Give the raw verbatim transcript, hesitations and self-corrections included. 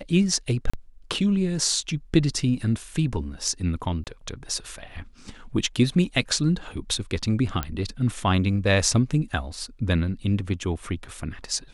is a peculiar stupidity and feebleness in the conduct of this affair, which gives me excellent hopes of getting behind it and finding there something else than an individual freak of fanaticism.